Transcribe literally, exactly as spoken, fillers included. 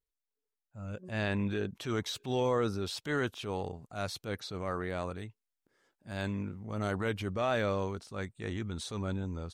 uh, and uh, to explore the spiritual aspects of our reality. And when I read your bio, it's like, yeah, you've been swimming in the